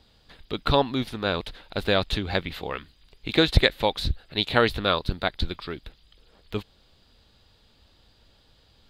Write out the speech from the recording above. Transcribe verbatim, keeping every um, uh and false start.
but can't move them out as they are too heavy for him. He goes to get Fox, and he carries them out and back to the group. The